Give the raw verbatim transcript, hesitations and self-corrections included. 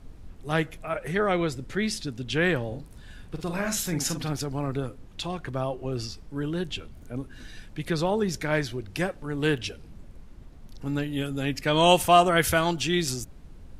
like uh, here I was the priest at the jail, but the last thing sometimes I wanted to talk about was religion, and because all these guys would get religion when they, you know, they'd come, oh, Father, I found Jesus.